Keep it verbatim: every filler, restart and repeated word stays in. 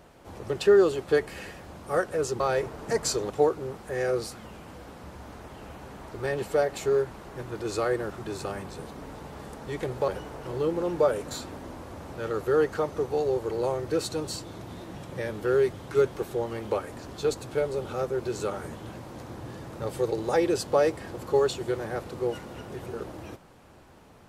The materials you pick aren't as excellent important as the manufacturer and the designer who designs it. You can buy aluminum bikes that are very comfortable over the long distance and very good performing bikes. It just depends on how they're designed. Now for the lightest bike, of course, you're going to have to go, if you're